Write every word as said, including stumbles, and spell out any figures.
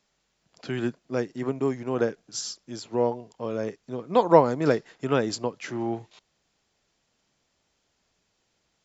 So you like even though you know that is is wrong or like you know not wrong I mean like you know like it's not true.